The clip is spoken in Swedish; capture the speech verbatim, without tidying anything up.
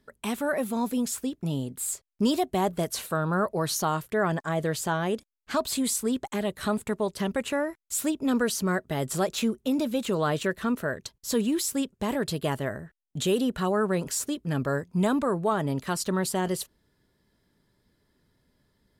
ever-evolving sleep needs. Need a bed that's firmer or softer on either side? Helps you sleep at a comfortable temperature? Sleep Number Smart Beds let you individualize your comfort, so you sleep better together. J D Power ranks Sleep Number number one in customer satisfaction.